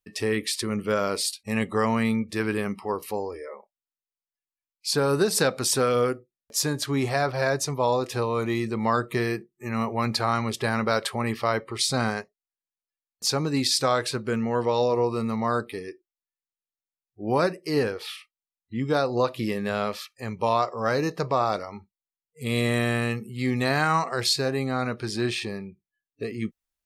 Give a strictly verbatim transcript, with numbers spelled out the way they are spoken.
it takes to invest in a growing dividend portfolio. So this episode, since we have had some volatility, the market, you know, at one time was down about twenty-five percent. Some of these stocks have been more volatile than the market. What if you got lucky enough and bought right at the bottom, and you now are sitting on a position that you